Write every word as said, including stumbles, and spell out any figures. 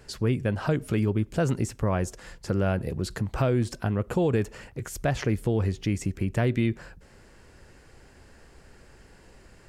this week, then hopefully you'll be pleasantly surprised to learn it was composed and recorded especially for his G C P debut